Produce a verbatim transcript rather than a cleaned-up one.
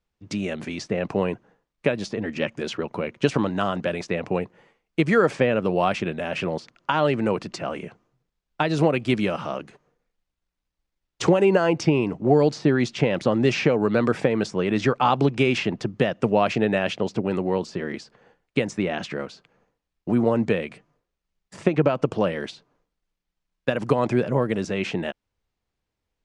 D M V standpoint, got to just interject this real quick, just from a non-betting standpoint. If you're a fan of the Washington Nationals, I don't even know what to tell you. I just want to give you a hug. twenty nineteen World Series champs on this show, remember famously, it is your obligation to bet the Washington Nationals to win the World Series against the Astros. We won big. Think about the players that have gone through that organization now.